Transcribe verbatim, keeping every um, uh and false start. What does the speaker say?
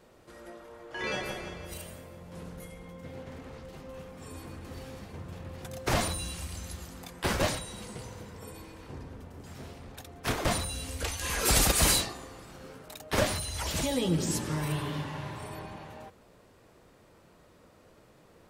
Killing spree.